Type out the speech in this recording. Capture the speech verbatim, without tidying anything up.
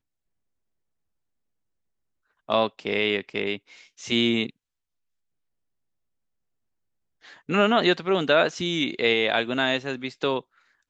Ok, ok. Sí. No, no, no, yo te preguntaba si eh, alguna vez has visto